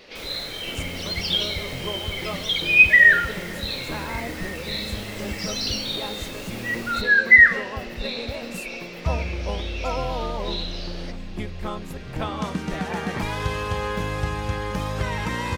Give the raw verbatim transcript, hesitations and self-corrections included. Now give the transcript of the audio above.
Here comes the comeback.